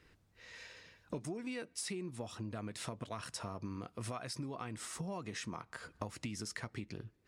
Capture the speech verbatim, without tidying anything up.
Obwohl wir zehn Wochen damit verbracht haben, war es nur ein Vorgeschmack auf dieses Kapitel.